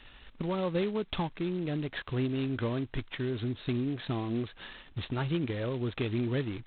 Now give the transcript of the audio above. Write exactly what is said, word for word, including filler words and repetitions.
But while they were talking and exclaiming, drawing pictures and singing songs, Miss Nightingale was getting ready.